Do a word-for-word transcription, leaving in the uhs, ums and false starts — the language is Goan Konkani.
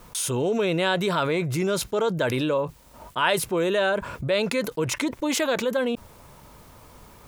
स म्हयने आदीं हांवें एक जिनस परत धाडिल्लो. आयज पळयल्यार बँकेंत अचकीत पयशे घातले तांणी.